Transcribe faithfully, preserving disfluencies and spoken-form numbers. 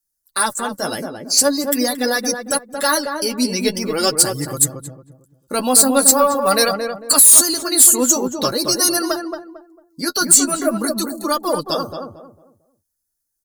आफन्तलाई शल्यक्रियाका लागि तत्काल AB negative रगत चाहिएको छ र मसँग छ भनेर कसैले पनि सोझो उत्तरै दिँदैनन्। यो त जीवन र मृत्युको कुरा पो हो त।